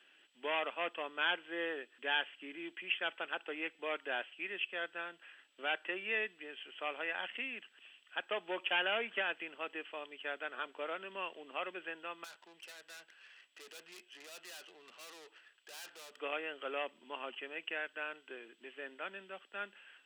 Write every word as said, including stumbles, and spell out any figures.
بارها تا مرز دستگیری پیش رفتن، حتی یک بار دستگیرش کردن و طی سالهای اخیر حتی وکلایی که از اینها دفاع می‌کردن، همکاران ما، اونها رو به زندان محکوم کردن. تعدادی زیادی از اونها رو در دادگاه‌های انقلاب محاکمه کردند، به زندان انداختند